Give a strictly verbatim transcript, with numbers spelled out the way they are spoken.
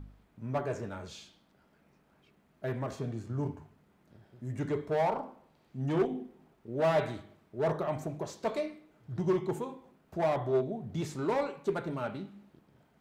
magasinage ay marchandises lourdes yu jóge port ñëw waa ji war ko am fu mu ko stocké dugal ko fa poids boobu diis lool ci bâtiment bi